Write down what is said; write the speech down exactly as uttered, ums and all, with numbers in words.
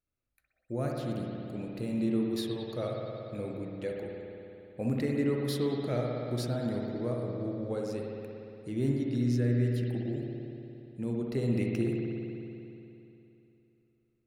Waakiri ku mutendera ogusooka n'oguddako. Omutendera ogusooka gusaanye okuba ogw'obuwaze, ebyenjigiriza eby'ekikugu n'obutendeke